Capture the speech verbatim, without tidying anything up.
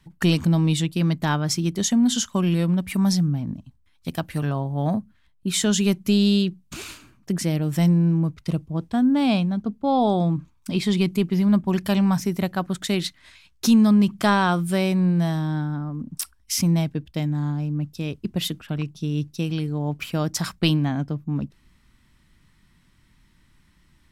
κλικ νομίζω και η μετάβαση, γιατί όσο ήμουν στο σχολείο ήμουν πιο μαζεμένη για κάποιο λόγο. Ίσως γιατί, δεν ξέρω, δεν μου επιτρεπόταν, ναι, να το πω. Ίσως γιατί επειδή ήμουν πολύ καλή μαθήτρια, κάπως ξέρεις, κοινωνικά δεν α, συνέπεπτε να είμαι και υπερσεξουαλική και λίγο πιο τσαχπίνα, να το πούμε.